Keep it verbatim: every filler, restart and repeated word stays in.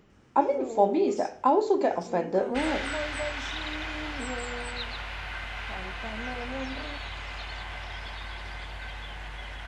I mean for me is that I also get offended right